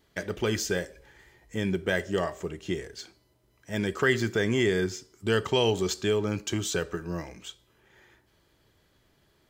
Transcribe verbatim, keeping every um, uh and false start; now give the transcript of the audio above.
at the play set in the backyard for the kids. And the crazy thing is, their clothes are still in two separate rooms.